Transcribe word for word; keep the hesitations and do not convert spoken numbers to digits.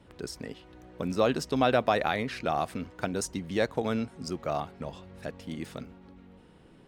es nicht. Und solltest du mal dabei einschlafen, kann das die Wirkungen sogar noch vertiefen.